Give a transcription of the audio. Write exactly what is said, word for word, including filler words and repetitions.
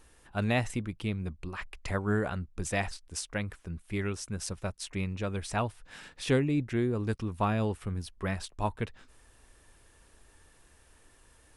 unless he became the Black Terror and possessed the strength and fearlessness of that strange other self. Shirley drew a little vial from his breast pocket.